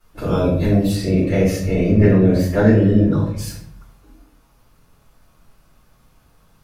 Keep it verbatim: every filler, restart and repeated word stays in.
uh, M C S A dell'Università dell'Illinois.